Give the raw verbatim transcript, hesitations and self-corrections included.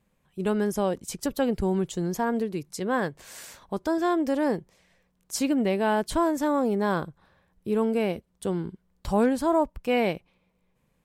이러면서 직접적인 도움을 주는 사람들도 있지만 어떤 사람들은 지금 내가 처한 상황이나 이런 게 좀 덜 서럽게